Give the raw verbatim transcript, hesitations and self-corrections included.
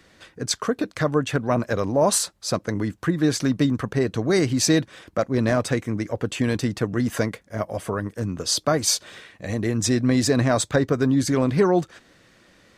Its cricket coverage had run at a loss, something we've previously been prepared to wear, he said, but we're now taking the opportunity to rethink our offering in the space. And N Z M E's in-house paper, the New Zealand Herald,